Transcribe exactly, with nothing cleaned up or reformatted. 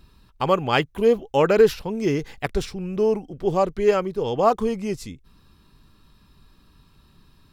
আমার মাইক্রোওয়েভ অর্ডারের সঙ্গে একটা সুন্দর উপহার পেয়ে আমি তো অবাক হয়ে গিয়েছি!